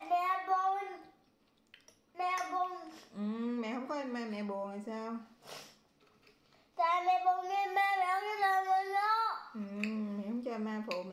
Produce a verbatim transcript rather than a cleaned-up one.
Mẹ bồn. Mẹ bồn. Ừ, mẹ không có em mẹ buồn hay sao? Tại mẹ buồn nên mẹ không cho làm nó. Ừ, mẹ không cho ma phụ.